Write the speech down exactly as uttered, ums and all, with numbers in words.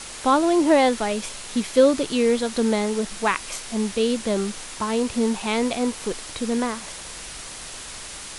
Following her advice, he filled the ears of the man with wax and bade them bind him hand and foot to the mast.